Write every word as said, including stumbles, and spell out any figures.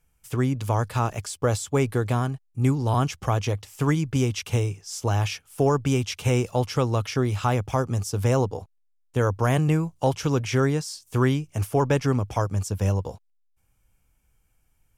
three Dvarka Expressway Gurgaon, new launch project three B H K slash four B H K ultra-luxury high apartments available. There are brand new, ultra-luxurious three and four bedroom apartments available.